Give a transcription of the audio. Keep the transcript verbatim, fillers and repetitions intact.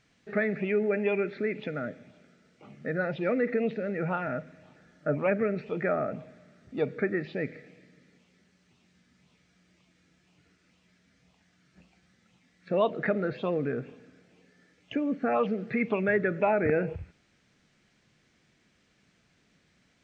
Praying for you when you're asleep tonight. If that's the only concern you have of reverence for God, you're pretty sick. So up come the soldiers. Two thousand people made a barrier